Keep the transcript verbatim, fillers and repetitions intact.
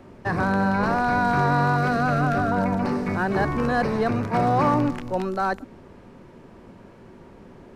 អាណិតរៀមផងគុំដាច់